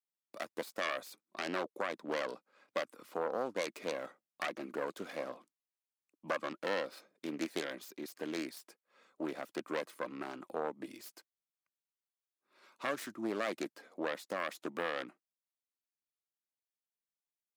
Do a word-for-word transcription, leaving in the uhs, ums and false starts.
But the stars I know quite well that for all they care I can go to hell. But on earth indifference is the least we have to dread from man or beast. How should we like it were stars to burn?